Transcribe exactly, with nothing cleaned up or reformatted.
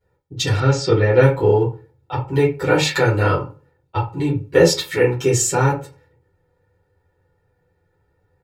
जहां सुनैना को अपने क्रश का नाम अपनी बेस्ट फ्रेंड के साथ